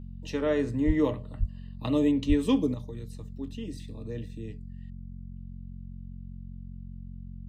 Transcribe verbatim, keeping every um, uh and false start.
вчера из Нью-Йорка, а новенькие зубы находятся в пути из Филадельфии.